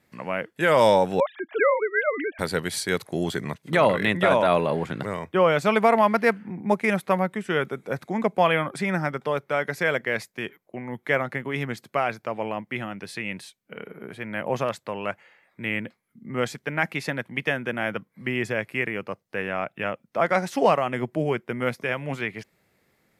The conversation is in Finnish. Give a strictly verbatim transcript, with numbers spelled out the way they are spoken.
No vai? Joo, vuosihan se vissiin jotkut uusinnat. Joo, niin taitaa Joo. olla uusinnat. Joo. Joo, ja se oli varmaan, mä tiedän, mua kiinnostaa vähän kysyä, että, että, että kuinka paljon, siinähän te toitte aika selkeästi, kun kerrankin kun ihmiset pääsi tavallaan behind the scenes äh, sinne osastolle, niin myös sitten näki sen, että miten te näitä biisejä kirjoitatte ja, ja aika suoraan niin kuin puhuitte myös teidän musiikista.